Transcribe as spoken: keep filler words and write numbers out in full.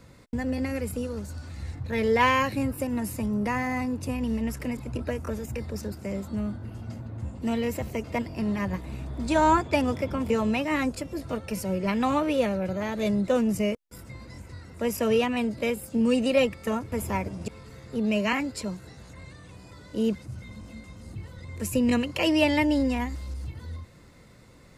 Andan bien agresivos. Relájense, no se enganchen, y menos con este tipo de cosas que pues a ustedes no, no les afectan en nada. Yo tengo que confiar, yo me gancho pues porque soy la novia, ¿verdad? Entonces, pues obviamente es muy directo empezar yo, y me gancho. Y pues si no me cae bien la niña,